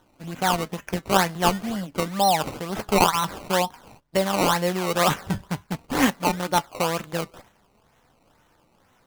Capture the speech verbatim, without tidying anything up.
evitare, perché poi gli abuito, il morso, lo squasso, bene o male loro vanno d'accordo.